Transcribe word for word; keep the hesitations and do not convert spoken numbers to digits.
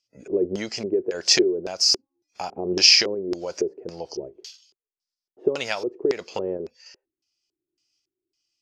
like you can get there too. And that's, I'm just showing you what this can look like. So anyhow, let's create a plan.